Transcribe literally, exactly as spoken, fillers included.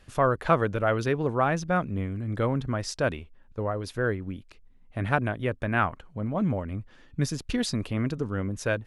far recovered that I was able to rise about noon and go into my study, though I was very weak, and had not yet been out, when one morning Missus Pearson came into the room and said,